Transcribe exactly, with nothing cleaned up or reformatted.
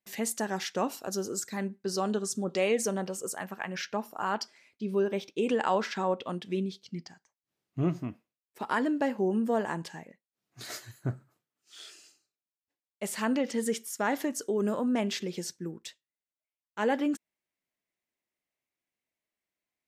festerer Stoff, also es ist kein besonderes Modell, sondern das ist einfach eine Stoffart, die wohl recht edel ausschaut und wenig knittert. Mhm. Vor allem bei hohem Wollanteil. Es handelte sich zweifelsohne um menschliches Blut. Allerdings